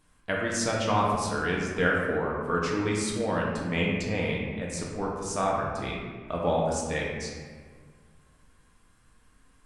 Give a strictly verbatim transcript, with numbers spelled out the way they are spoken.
Every such officer is therefore virtually sworn to maintain and support the sovereignty of all the states.